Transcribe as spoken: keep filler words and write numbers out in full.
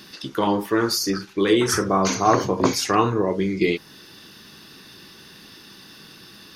The conference plays about half of its round-robin games.